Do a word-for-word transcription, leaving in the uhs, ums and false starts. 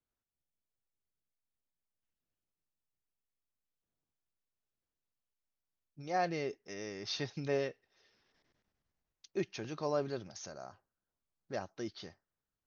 Yani e, şimdi üç çocuk olabilir mesela. Veyahut da iki.